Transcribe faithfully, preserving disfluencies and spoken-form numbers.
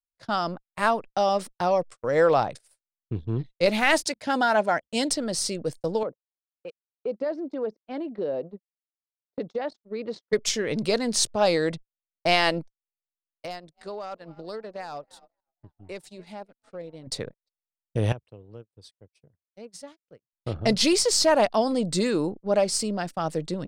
come out of our prayer life. Mm-hmm. It has to come out of our intimacy with the Lord. It, it doesn't do us any good to just read a scripture and get inspired and and go out and blurt it out mm-hmm. if you haven't prayed into it. You have to live the scripture. Exactly. Uh-huh. And Jesus said, I only do what I see my Father doing.